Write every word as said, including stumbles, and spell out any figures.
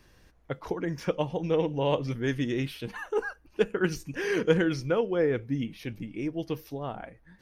According to all known laws of aviation, there is, there is no way a bee should be able to fly.